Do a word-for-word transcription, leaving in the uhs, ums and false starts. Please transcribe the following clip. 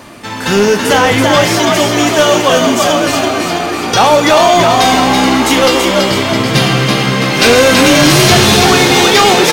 刻在我心中你的温存到永久，和你深为你用心